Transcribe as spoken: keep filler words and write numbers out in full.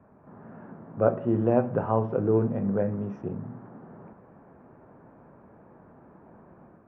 but he left the house alone and went missing.